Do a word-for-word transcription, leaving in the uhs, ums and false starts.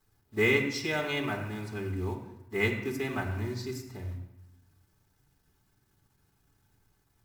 내 취향에 맞는 설교, 내 뜻에 맞는 시스템.